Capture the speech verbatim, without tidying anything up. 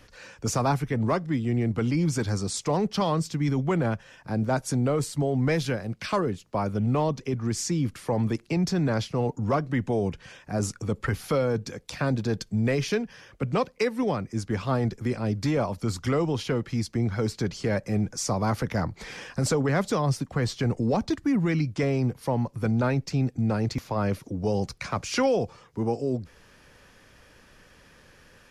The South African Rugby Union believes it has a strong chance to be the winner, and that's in no small measure encouraged by the nod it received from the International Rugby Board as the preferred candidate nation. But not everyone is behind the idea of this global showpiece being hosted here in South Africa. And so we have to ask the question, what did we really gain from the nineteen ninety-five World Cup? Sure, we were all